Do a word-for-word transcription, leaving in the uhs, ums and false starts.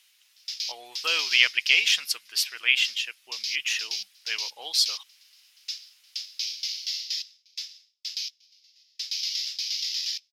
Although the obligations of this relationship were mutual, they were also